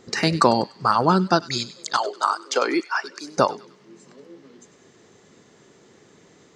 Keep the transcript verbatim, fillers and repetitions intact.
聽過馬灣北面牛欄咀喺邊度